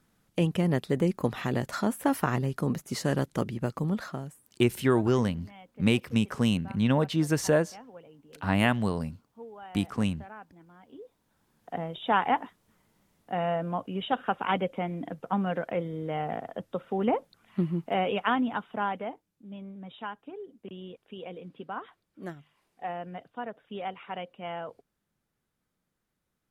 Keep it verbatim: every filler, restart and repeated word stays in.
إن كانت لديكم حالات خاصة فعليكم باستشارة طبيبكم الخاص. If you're willing, make me clean. And you know what Jesus says? I am willing. Be clean. شائع يشخص عادة بعمر الطفولة يعاني أفراده من مشاكل في الانتباه، نعم، فرط في الحركة